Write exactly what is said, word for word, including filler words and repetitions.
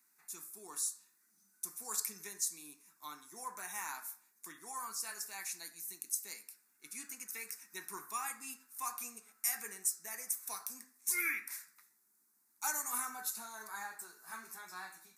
to force to force convince me on your behalf for your own satisfaction that you think it's fake. If you think it's fake, then provide me fucking evidence that it's fucking fake. I don't know how much time I have to, how many times I have to keep